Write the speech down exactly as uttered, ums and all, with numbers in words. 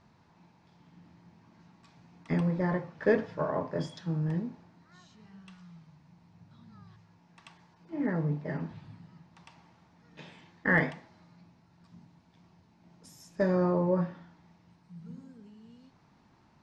And we got a good furl this time. There we go. All right. So